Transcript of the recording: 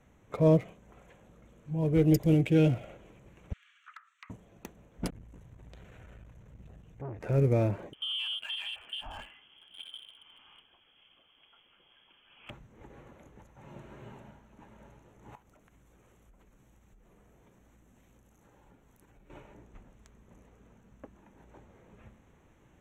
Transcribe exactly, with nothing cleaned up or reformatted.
کار ما بر میکنیم که بهتر و